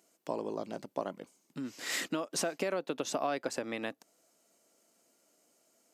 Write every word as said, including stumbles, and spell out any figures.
palvellaan näitä paremmin. Mm. No sä kerroit tuossa aikaisemmin, että